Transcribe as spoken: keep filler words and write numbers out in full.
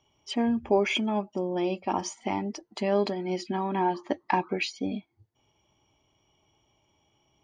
A certain portion of the lake of Saint Gilgen is known as the Upper Sea.